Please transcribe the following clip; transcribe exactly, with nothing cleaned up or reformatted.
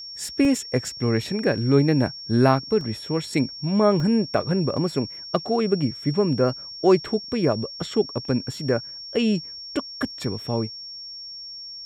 Space ꯑꯦꯛꯁꯄ꯭ꯂꯣꯔꯦꯁꯟꯒ ꯂꯣꯏꯅꯅ ꯂꯥꯛꯄ ꯔꯤꯁꯣꯔꯁꯁꯤꯡ ꯃꯥꯡꯍꯟ-ꯇꯥꯛꯍꯟꯕ ꯑꯃꯁꯨꯡ ꯑꯀꯣꯏꯕꯒꯤ ꯐꯤꯚꯝꯗ ꯑꯣꯏꯊꯣꯛꯄ ꯌꯥꯕ ꯑꯁꯣꯛ-ꯑꯄꯟ ꯑꯁꯤꯗ ꯑꯩ ꯇꯨꯀꯠꯆꯕ ꯐꯥꯎꯏ꯫